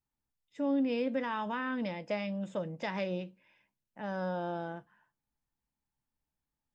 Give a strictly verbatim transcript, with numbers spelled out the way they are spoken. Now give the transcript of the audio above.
ช่วงนี้เวลาว่างเนี่ยแจงสนใจเอ่อ